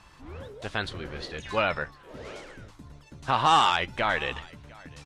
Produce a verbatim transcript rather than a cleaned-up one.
Defense will be boosted. Whatever. Haha, I guarded.